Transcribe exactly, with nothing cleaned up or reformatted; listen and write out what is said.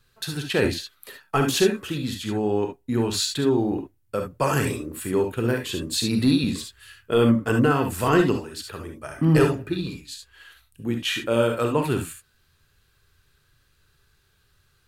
to the chase. I'm so pleased you're you're still uh, buying for your collection C Ds, um, and now vinyl is coming back, mm. L Ps, which uh, a lot of